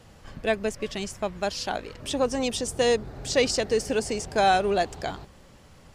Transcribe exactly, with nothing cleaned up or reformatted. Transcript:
Brak bezpieczeństwa w Warszawie. Przechodzenie przez te przejścia to jest rosyjska ruletka.